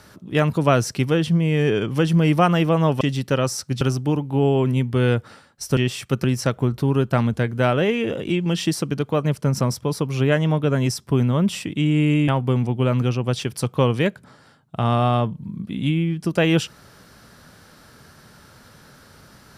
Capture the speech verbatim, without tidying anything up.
Jan Kowalski, weźmie, weźmy Iwana Iwanowa, siedzi teraz w Petersburgu, niby gdzieś stolica kultury tam i tak dalej i myśli sobie dokładnie w ten sam sposób, że ja nie mogę na niej spłynąć i miałbym w ogóle angażować się w cokolwiek. I tutaj jeszcze